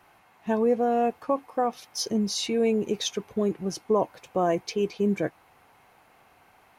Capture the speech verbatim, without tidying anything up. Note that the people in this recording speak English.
However, Cockcroft's ensuing extra point was blocked by Ted Hendrick.